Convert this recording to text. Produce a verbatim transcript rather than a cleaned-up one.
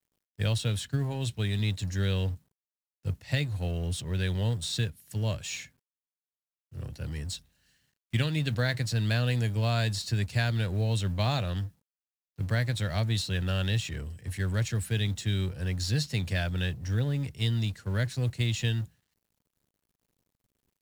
They also have screw holes, but you need to drill the peg holes or they won't sit flush. I don't know what that means. You don't need the brackets in mounting the glides to the cabinet walls or bottom. The brackets are obviously a non-issue. If you're retrofitting to an existing cabinet, drilling in the correct location